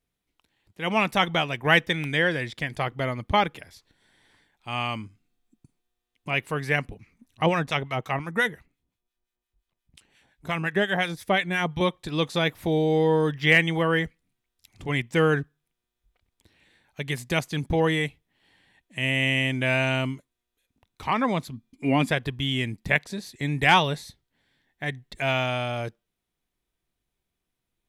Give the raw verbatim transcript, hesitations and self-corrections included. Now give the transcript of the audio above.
that I want to talk about like right then and there that I just can't talk about on the podcast. Um, like for example, I want to talk about Conor McGregor. Conor McGregor has his fight now booked. It looks like for January twenty-third against Dustin Poirier, and um, Conor wants wants that to be in Texas, in Dallas, at uh,